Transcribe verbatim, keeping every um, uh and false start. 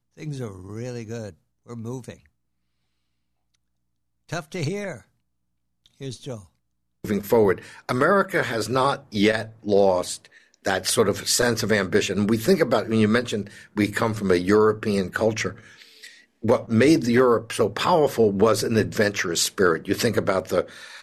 Things are really good. We're moving. Tough to hear. Here's Joel. Moving forward, America has not yet lost that sort of sense of ambition. We think about, when you mentioned we come from a European culture, what made Europe so powerful was an adventurous spirit. You think about the